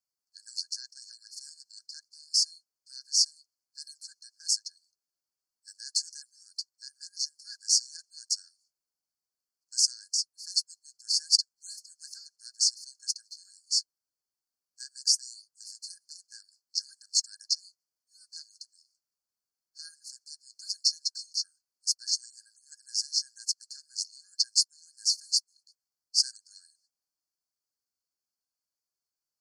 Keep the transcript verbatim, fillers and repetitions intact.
He knows exactly how I feel about technology, privacy, and encrypted messaging. And that's who they want, at managing privacy at WhatsApp. Besides, Facebook will persist with or without privacy-focused employees. That makes the if you can't beat them, join them strategy more palatable. Hiring for people doesn't change culture, especially in an organization that's become as large and sprawling as Facebook, said O'Brien.